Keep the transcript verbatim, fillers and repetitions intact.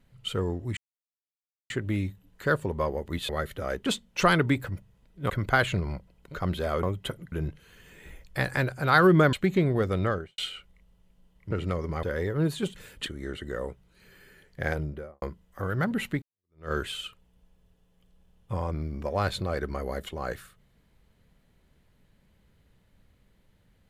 So we should be careful about what we say. Wife died. Just trying to be com you know, compassionate comes out. And, and, and I remember speaking with a nurse. There's no them I say. I mean, it's just two years ago. And um, I remember speaking with a nurse on the last night of my wife's life.